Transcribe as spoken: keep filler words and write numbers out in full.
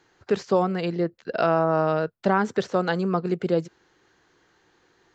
персоны или т а, трансперсоны, они могли переоде